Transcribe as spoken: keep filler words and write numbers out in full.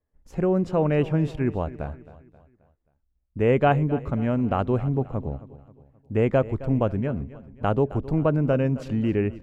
새로운 차원의 현실을 보았다. 내가 행복하면 나도 행복하고 내가 고통받으면 나도 고통받는다는 진리를